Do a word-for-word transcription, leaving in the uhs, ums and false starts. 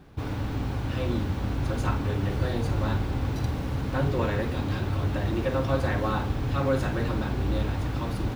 ให้สักสามเดือนเนี่ยก็ยังสามารถตั้งตัวอะไรได้การทานก่อนแต่อันนี้ก็ต้องเข้าใจว่าถ้าบริษัทไม่ทำแบบนี้เนี่ยอาจจะเข้าสู่